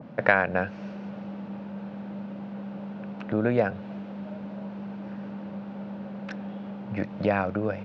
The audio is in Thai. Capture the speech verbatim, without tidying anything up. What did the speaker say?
อาการนะรู้หรือยังหยุดยาวด้วย